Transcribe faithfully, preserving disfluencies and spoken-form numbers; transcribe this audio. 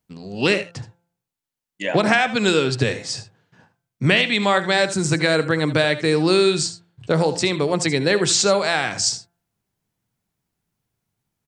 lit. Yeah. What happened to those days? Maybe Mark Madsen's the guy to bring them back. They lose their whole team, but once again, they were so ass.